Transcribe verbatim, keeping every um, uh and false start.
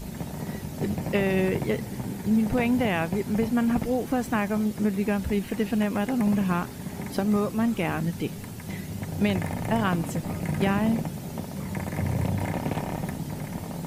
Øh, jeg, min pointe er, hvis man har brug for at snakke om Melodi Grand Prix, for det fornemmer jeg, at der er nogen, der har, så må man gerne det. Men, Arantxa, jeg